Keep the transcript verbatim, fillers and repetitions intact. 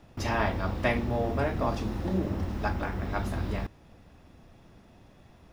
ใช่ครับแตงโมมะละกอชมพู่หลักๆนะครับสามอย่าง